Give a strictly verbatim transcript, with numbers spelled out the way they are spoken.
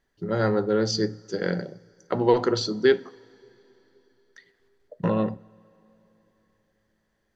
اسمها مدرسة آه، أبو بكر الصديق. آه.